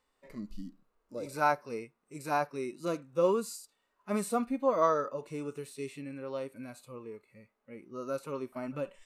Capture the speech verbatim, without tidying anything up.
compete. Like exactly, exactly. It's like those. I mean, some people are okay with their station in their life, and that's totally okay, right? That's totally fine. But